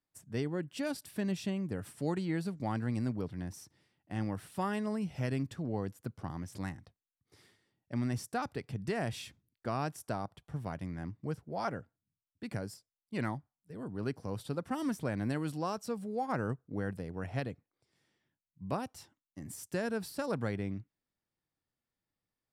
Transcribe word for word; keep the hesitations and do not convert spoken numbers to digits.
They were just finishing their forty years of wandering in the wilderness and were finally heading towards the promised land. And when they stopped at Kadesh, God stopped providing them with water because, you know, they were really close to the promised land and there was lots of water where they were heading. But instead of celebrating,